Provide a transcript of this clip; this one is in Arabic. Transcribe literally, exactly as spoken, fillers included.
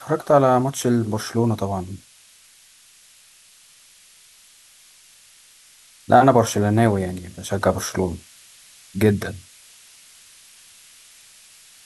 اتفرجت على ماتش برشلونة طبعا. لا انا برشلوناوي يعني بشجع برشلونة جدا.